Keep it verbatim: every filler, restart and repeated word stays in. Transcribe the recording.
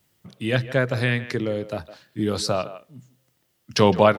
iäkkäitä henkilöitä, jossa Joe